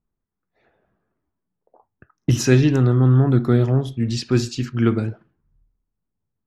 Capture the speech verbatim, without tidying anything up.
Il s'agit d'un amendement de cohérence du dispositif global.